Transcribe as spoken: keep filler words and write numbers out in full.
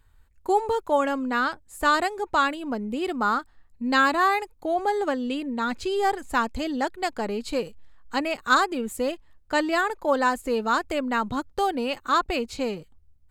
કુંભકોણમના સારંગપાણિ મંદિરમાં, નારાયણ કોમલવલ્લી નાચિયર સાથે લગ્ન કરે છે અને આ દિવસે કલ્યાણ કોલા સેવા તેમના ભક્તોને આપે છે.